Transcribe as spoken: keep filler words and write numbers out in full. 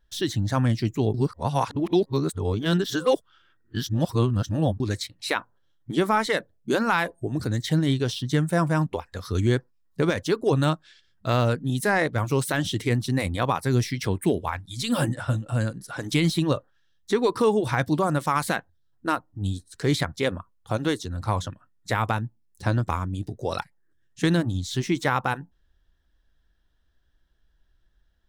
事情上面去做所样的时候什么和什么拢部的倾向，你就发现原来我们可能签了一个时间非常非常短的合约，对不对？结果呢呃，你在比方说三十天之内你要把这个需求做完，已经很很很很艰辛了，结果客户还不断的发散，那你可以想见嘛，团队只能靠什么？加班才能把它弥补过来。所以呢，你持续加班